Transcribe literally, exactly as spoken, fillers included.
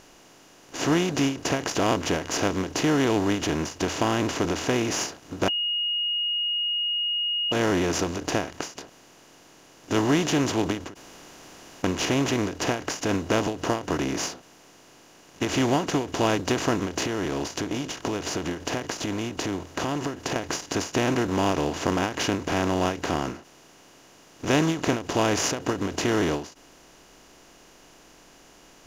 three D text objects have material regions defined for the face, back, areas of the text. The regions will be when changing the text and bevel properties. If you want to apply different materials to each glyphs of your text, you need to convert text to standard model from action panel icon. Then you can apply separate materials.